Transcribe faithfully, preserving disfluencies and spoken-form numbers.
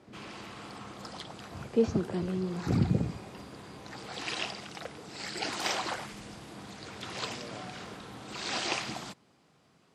Песня про Ленина.